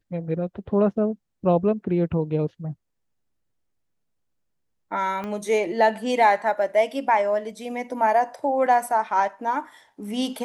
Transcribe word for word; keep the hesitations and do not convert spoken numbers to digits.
में मेरा तो थोड़ा सा प्रॉब्लम क्रिएट हो गया उसमें। हाँ, मुझे लग ही रहा था, पता है कि बायोलॉजी में तुम्हारा थोड़ा सा हाथ ना वीक